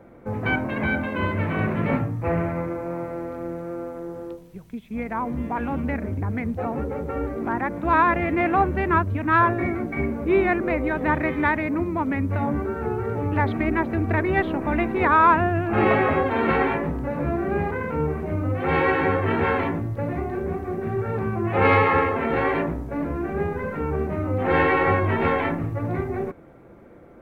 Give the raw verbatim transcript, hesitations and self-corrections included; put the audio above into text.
Yo quisiera un balón de reglamento para actuar en el once nacional y el medio de arreglar en un momento las penas de un travieso colegial.